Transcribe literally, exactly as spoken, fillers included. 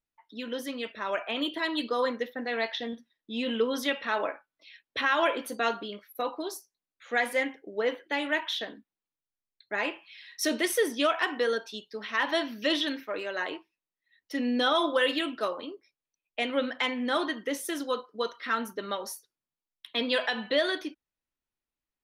you're losing your power. Anytime you go in different directions, you lose your power. Power, it's about being focused, present with direction, right? So this is your ability to have a vision for your life, to know where you're going, and, rem- and know that this is what, what counts the most. And your ability